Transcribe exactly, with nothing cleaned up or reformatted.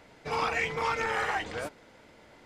Morning, morning!